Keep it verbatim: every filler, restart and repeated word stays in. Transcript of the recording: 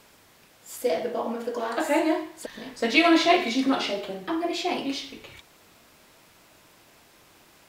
sit at the bottom of the glass. Okay, yeah. So, yeah. So do you want to shake? Because you've not shaken. I'm going to shake. You shake.